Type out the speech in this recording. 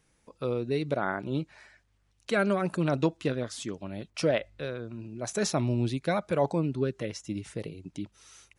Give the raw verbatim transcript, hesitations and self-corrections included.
eh, dei brani che hanno anche una doppia versione, cioè ehm, la stessa musica però con due testi differenti.